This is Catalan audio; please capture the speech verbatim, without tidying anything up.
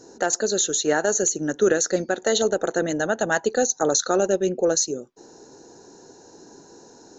Tasques associades a assignatures que imparteix el Departament de Matemàtiques a l'Escola de Vinculació.